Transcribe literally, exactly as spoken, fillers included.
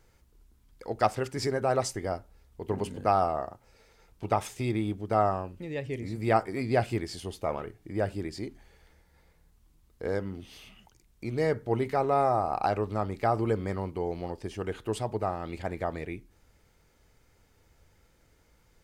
Ο καθρέφτης είναι τα ελαστικά. Ο τρόπος ναι. που τα. που τα φθείρει, που τα. Η διαχείριση. Η, δια... η διαχείριση, σωστά, Μαρή. Η διαχείριση. Ε, είναι πολύ καλά αεροδυναμικά δουλεμένο το μονοθέσιο, εκτός από τα μηχανικά μέρη.